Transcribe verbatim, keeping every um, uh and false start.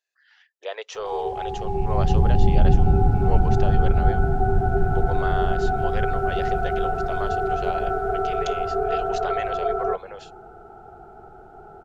Le han hecho han hecho nuevas obras y ahora es un nuevo estadio Bernabéu, un poco más moderno. Hay gente a quien le gusta más, otros a, a quienes les gusta menos. A mí, por lo menos,